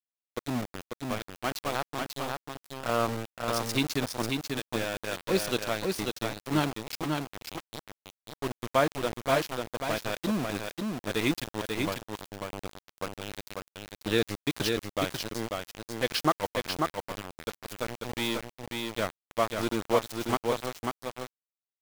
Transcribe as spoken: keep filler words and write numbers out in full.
Manchmal hat man, manchmal hat man ähm, dass das Hähnchen von Hähnchen der, der äußere Teil, äußere Teil unheimlich, unheimlich. Und sobald du dann sobald du dann weiter innen, weiter innen, bei der Hähnchen, bei der Hähnchen, relativ dickes Fleisch, der Geschmack auf, der Geschmack auf, das ist dann irgendwie, irgendwie, ja, was ja, Wort, Wort, Geschmackssache.